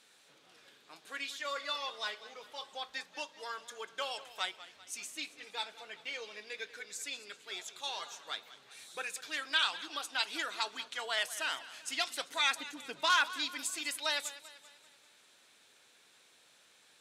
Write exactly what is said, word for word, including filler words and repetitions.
I'm pretty sure y'all like, who the fuck brought this bookworm to a dog fight? See, Seifton got it from the deal and the nigga couldn't seem to play his cards right. But it's clear now, you must not hear how weak your ass sound. See, I'm surprised that you survived to even see this last...